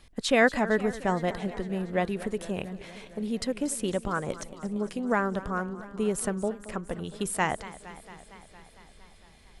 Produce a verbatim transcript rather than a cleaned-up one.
A chair covered with velvet had been made ready for the king, and he took his seat upon it, and looking round upon the assembled company, he said,